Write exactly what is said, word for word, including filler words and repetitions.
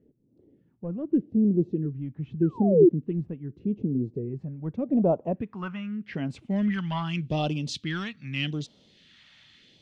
Well, I love the theme of this interview because there's so many different things that you're teaching these days. And we're talking about epic living, transform your mind, body, and spirit. And Amber's